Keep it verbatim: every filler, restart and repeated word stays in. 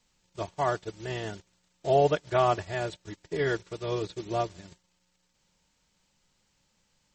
the heart of man, all that God has prepared for those who love him.